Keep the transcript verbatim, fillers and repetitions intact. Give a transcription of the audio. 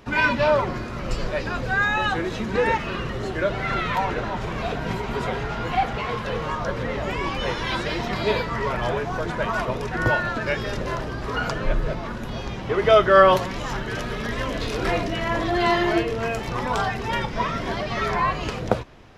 Man, go! Hey, as soon as you get it, scoot up. This way. Hey, as soon as you get it, you run all the way to first base. Don't look at the ball, okay? Here we go, girls.